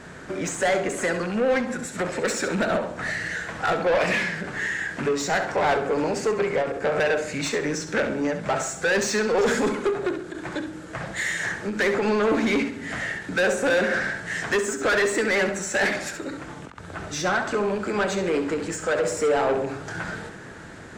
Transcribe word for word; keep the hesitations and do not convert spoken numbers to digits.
E segue sendo muito desproporcional. Agora, deixar claro que eu não sou brigada com a Vera Fischer, isso pra mim é bastante novo. Não tem como não rir dessa, desse esclarecimento, certo? Já que eu nunca imaginei ter que esclarecer algo